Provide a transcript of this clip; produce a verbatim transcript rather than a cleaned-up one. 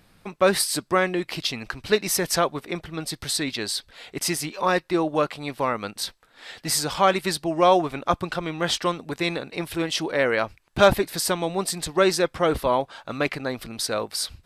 Boasts a brand new kitchen, completely set up with implemented procedures. It is the ideal working environment. This is a highly visible role with an up-and-coming restaurant within an influential area. Perfect for someone wanting to raise their profile and make a name for themselves.